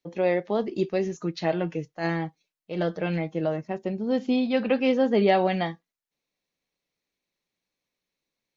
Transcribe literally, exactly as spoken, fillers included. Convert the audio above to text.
otro AirPod y puedes escuchar lo que está el otro en el que lo dejaste. Entonces sí, yo creo que esa sería buena.